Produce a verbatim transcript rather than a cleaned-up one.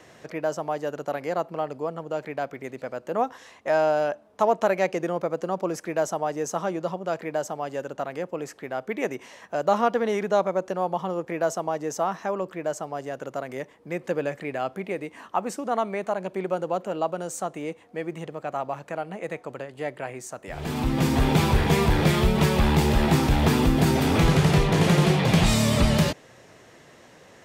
ක්‍රීඩා සමාජය අතර තරගයේ රත්මලාන ගුවන් හමුදා ක්‍රීඩා පිටියේදී පැවැත්වෙනවා. තවත් තරගයක් එදිනව පැවැත්වෙනවා පොලිස් ක්‍රීඩා සමාජය සහ යුද හමුදා ක්‍රීඩා සමාජය අතර තරගය පොලිස් ක්‍රීඩා පිටියේදී. දහඅට වෙනි ඉරිදා පැවැත්වෙනවා මහනුවර ක්‍රීඩා සමාජය සහ හැවලෝ ක්‍රීඩා සමාජය අතර තරගය නිත්තබෙල ක්‍රීඩා පිටියේදී. අපි සූදානම් මේ තරග පිළිබඳවත් ලබන සතියේ මේ විදිහටම කතා බහ කරන්න. එතෙක් ඔබට ජයග්‍රාහී සතියක්.